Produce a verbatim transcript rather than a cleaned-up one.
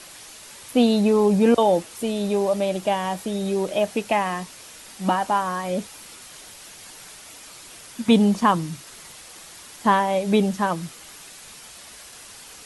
ซียูยุโรปซียูอเมริกาซียูแอฟริกาบายบายบินฉ่ำใช่บินฉ่ำ